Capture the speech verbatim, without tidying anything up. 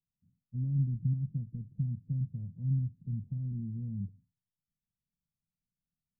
along with much of the town centre almost entirely ruined.